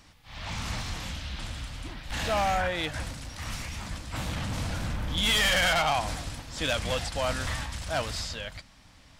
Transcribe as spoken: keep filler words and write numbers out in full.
Die! Yeah! See that blood splatter? That was sick.